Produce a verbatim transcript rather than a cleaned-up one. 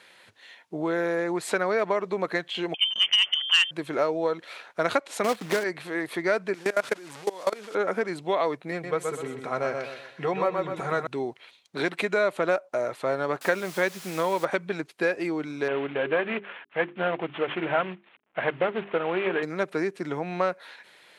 و والثانوية برضه ما كانتش م في الأول، أنا خدت الثانوية في الج في في جَد اللي هي آخر أسبوع أو آخر أسبوع أو اتنين بس في الامتحانات، اللي هم قبل الامتحانات دول، غير كده فلأ، فأنا باتكلم في حتّة إن هو باحب الابتدائي وال والإعدادي، في حتّة إن أنا ما كنتش باشيل هَم، أحبها في الثانوية لإن أنا ابتديت اللي هم